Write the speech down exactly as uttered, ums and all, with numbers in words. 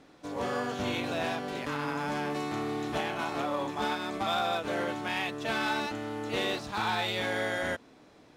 Where she left behind. And I know my mother's mansion is higher.